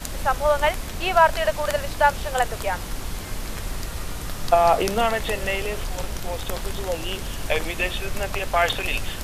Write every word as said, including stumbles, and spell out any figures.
സംഭവങ്ങൾ. ഈ വാർത്തയുടെ കൂടുതൽ വിശദാംശങ്ങൾ എന്തൊക്കെയാണ്? ഇന്നാണ് ചെന്നൈയിലെ ഫോറിൻ പോസ്റ്റ് ഓഫീസ് വഴി വിദേശത്ത് നിന്നെത്തിയ പാഴ്സലിൽ